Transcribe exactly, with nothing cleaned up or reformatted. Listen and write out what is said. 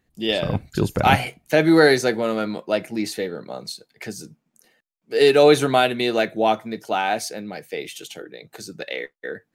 Yeah, so, feels bad. I, February is like one of my like least favorite months because it, it always reminded me of like walking to class and my face just hurting because of the air.